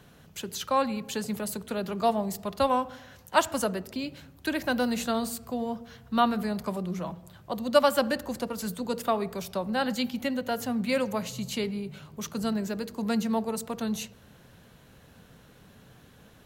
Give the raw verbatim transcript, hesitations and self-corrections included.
przedszkoli, przez infrastrukturę drogową i sportową, aż po zabytki, których na Dolnym Śląsku mamy wyjątkowo dużo. Odbudowa zabytków to proces długotrwały i kosztowny, ale dzięki tym dotacjom wielu właścicieli uszkodzonych zabytków będzie mogło rozpocząć